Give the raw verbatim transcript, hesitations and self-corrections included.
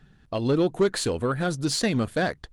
A little quicksilver has the same effect.